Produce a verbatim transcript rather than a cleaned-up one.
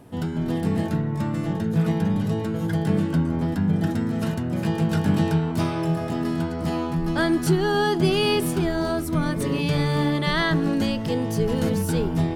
Unto these hills once again I'm making to see.